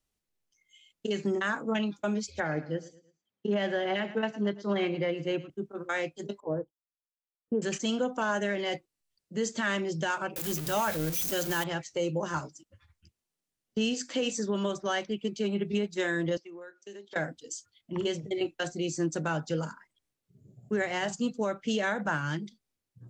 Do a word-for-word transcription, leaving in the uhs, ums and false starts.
He is not running from his charges. He has an address in Ypsilanti that he's able to provide to the court. He's a single father, and at this time, his daughter, his daughter does not have stable housing. These cases will most likely continue to be adjourned as we work through the charges, and he has been in custody since about July. We are asking for a P R bond.